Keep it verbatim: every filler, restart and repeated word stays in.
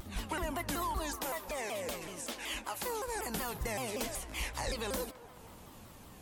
Remember those birthdays. I feel that nowadays. I even look